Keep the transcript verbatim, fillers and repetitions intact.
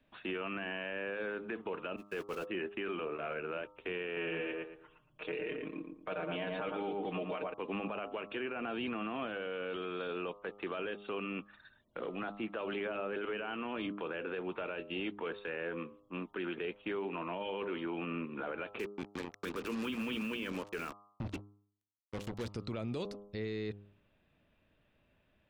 Es desbordante, por así decirlo. La verdad es que que para mí es algo como como para cualquier granadino, ¿no? El, los festivales son una cita obligada del verano y poder debutar allí pues es un privilegio, un honor y un la verdad es que me encuentro muy muy muy emocionado. Por supuesto, Turandot, eh